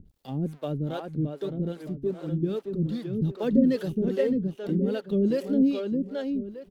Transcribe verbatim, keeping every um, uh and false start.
आज बाजारात क्रिप्टोकरन्सीचे मूल्य कधी झपाट्याने घसरले ते मला कळलेच नाही कळलेच नाही